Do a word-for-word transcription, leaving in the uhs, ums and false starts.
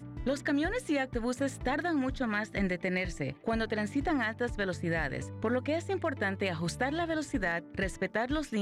Los camiones y autobuses tardan mucho más en detenerse cuando transitan a altas velocidades, por lo que es importante ajustar la velocidad, respetar los límites